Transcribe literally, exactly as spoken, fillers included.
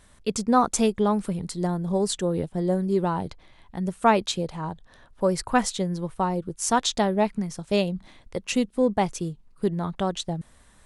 It did not take long for him to learn the whole story of her lonely ride and the fright she had had, for his questions were fired with such directness of aim that truthful Betty could not dodge them.